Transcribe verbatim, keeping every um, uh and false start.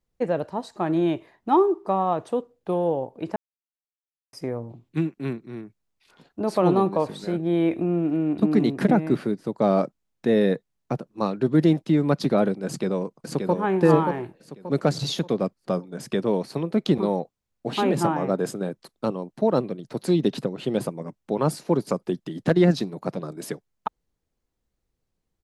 てたら確かになんかちょっと痛いですよ。うんうんうん。だかそうなんらなんか不ですよね。思議。うん特にうんうん。えクラクフとかで、あと、まあ、ルブリンっていう街があるんですけど、そこっー、はいてはい。昔首都だったんですけど、その時は、のおはい姫様はい。がですね、あのポーランドに嫁いできたお姫様がボナス・フォルツァって言ってイタリア人の方なんですよ。